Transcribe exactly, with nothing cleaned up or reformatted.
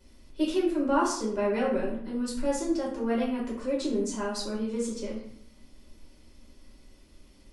He came from Boston by railroad and was present at the wedding at the clergyman's house where he visited.